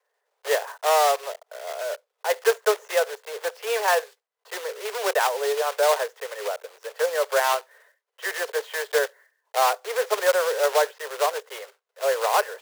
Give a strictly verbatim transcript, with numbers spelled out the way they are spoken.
Yeah. Um. Uh, I just don't see how this team. The team has too many. Even without Le'Veon Bell, has too many weapons. Antonio Brown, Juju Smith-Schuster, uh, even some of the other uh, wide receivers on the team. Elliot Rodgers.